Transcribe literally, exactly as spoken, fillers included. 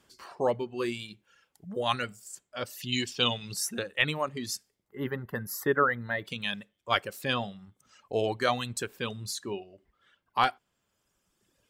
probably one of a few films that anyone who's even considering making an like a film or going to film school, I